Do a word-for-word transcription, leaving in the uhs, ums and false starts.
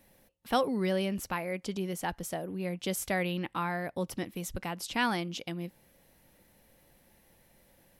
felt really inspired to do this episode. We are just starting our Ultimate Facebook Ads Challenge, and we've